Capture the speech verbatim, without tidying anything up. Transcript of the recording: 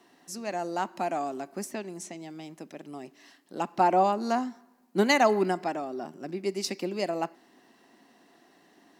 Gesù era la parola, questo è un insegnamento per noi. La parola non era una parola, la Bibbia dice che lui era la